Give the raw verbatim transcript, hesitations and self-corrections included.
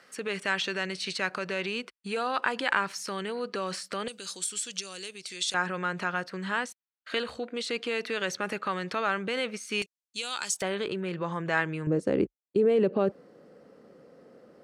واسه بهتر شدن چیچکا دارید یا اگه افسانه و داستان به خصوص و جالبی توی شهر و منطقتون هست، خیلی خوب میشه که توی قسمت کامنت ها برام بنویسید یا از طریق ایمیل با هم در میون بذارید. ایمیل پاد